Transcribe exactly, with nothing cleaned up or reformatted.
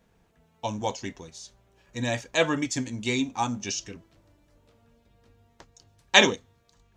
On what replays. And if I ever meet him in game, I'm just gonna... Anyway.